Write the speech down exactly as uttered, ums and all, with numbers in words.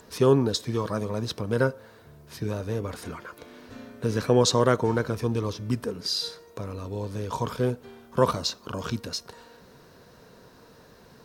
Estudio Radio Gladys Palmera, ciudad de Barcelona. Les dejamos ahora con una canción de los Beatles para la voz de Jorge Rojas, Rojitas.